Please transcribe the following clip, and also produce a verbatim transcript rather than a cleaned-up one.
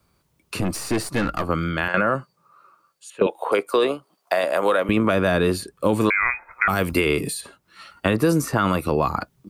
consistent of a manner so quickly. And, and what I mean by that is over the five days, and it doesn't sound like a lot,